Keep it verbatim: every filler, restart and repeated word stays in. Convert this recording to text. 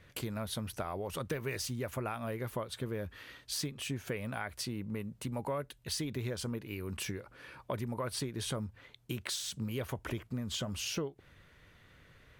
kender som Star Wars. Og der vil jeg sige, at jeg forlanger ikke, at folk skal være sindssygt fanagtige, men de må godt se det her som et eventyr, og de må godt se det som ikke mere forpligtende end som så.